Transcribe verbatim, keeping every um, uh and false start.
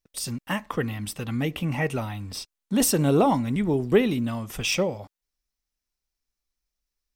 and acronyms that are making headlines. Listen along and you will really know for sure.